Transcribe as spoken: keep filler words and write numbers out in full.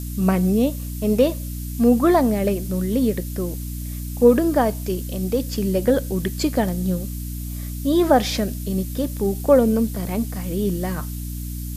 മഞ്ഞ് എൻ്റെ മുകുളങ്ങളെ നുള്ളിയെടുത്തു. കൊടുങ്കാറ്റ് എൻ്റെ ചില്ലകൾ ഒടിച്ചു കളഞ്ഞു. ഈ വർഷം എനിക്ക് പൂക്കളൊന്നും തരാൻ കഴിയില്ല.